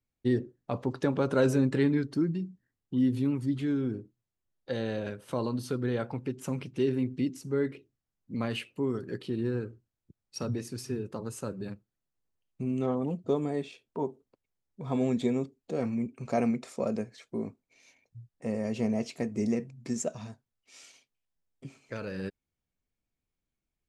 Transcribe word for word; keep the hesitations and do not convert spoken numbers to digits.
E há pouco tempo atrás eu entrei no YouTube e vi um vídeo é, falando sobre a competição que teve em Pittsburgh, mas, pô, eu queria saber se você estava sabendo. Não, não tô, mas, pô, o Ramondino é muito, um cara muito foda. Tipo, é, a genética dele é bizarra. Cara, é,